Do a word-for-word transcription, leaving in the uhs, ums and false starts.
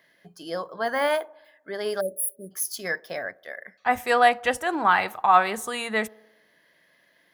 deal with it really like speaks to your character. I feel like just in life, obviously there's